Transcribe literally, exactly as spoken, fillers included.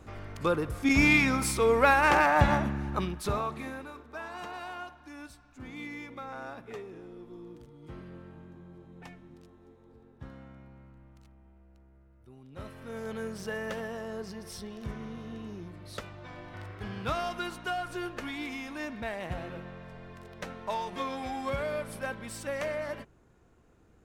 But it feels so right. I'm talking about this dream I have of you. Though nothing is as it seems, and all this doesn't really matter, all the words that we said